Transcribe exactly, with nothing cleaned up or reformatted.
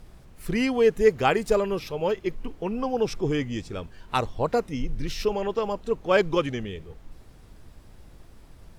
ফ্রিওয়েতে গাড়ি চালানোর সময় একটু অন্যমনস্ক হয়ে গিয়েছিলাম আর হঠাৎই দৃশ্যমানতা মাত্র কয়েক গজ নেমে এলো।